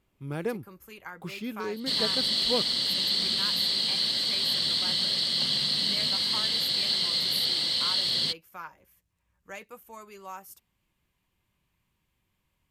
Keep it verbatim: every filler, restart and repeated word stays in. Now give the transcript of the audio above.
Madam, Kushir Raymond let us work. We did not see any trace of the leopard. They're the hardest animal to see out of the big five. Right before we lost